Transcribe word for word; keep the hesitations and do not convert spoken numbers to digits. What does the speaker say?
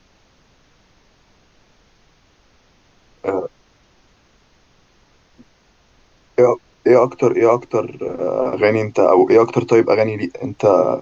آه، ايه ايه اكتر ايه اكتر آه، اغاني انت، او ايه اكتر طيب اغاني لي انت